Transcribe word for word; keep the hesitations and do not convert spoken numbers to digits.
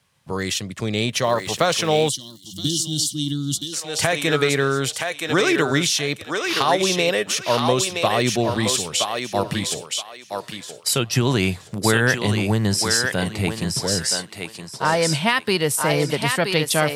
collaboration between H R professionals, business leaders, business tech leaders, innovators, tech innovators, really to reshape really to how reshape, we manage really our most manage valuable our resource, valuable our people. Our people. So, Julie, where so Julie, and when is this event taking place? I am happy to say that Disrupt H R